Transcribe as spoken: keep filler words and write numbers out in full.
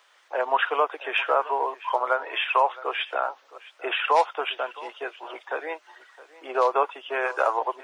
مشکلات کشور رو کاملا اشراف داشتن اشراف داشتن که یکی از بزرگترین ایراداتی که در واقع